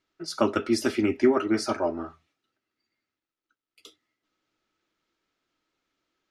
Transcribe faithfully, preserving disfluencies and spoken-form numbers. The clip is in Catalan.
abans que el tapís definitiu arribés a Roma.